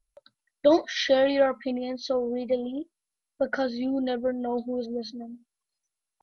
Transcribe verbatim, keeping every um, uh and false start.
Don't share your opinion so readily because you never know who is listening.